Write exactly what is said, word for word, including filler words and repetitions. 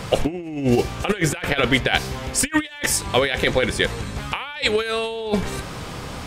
Oh, I know exactly how to beat that. C reacts. Oh wait, I can't play this yet. I will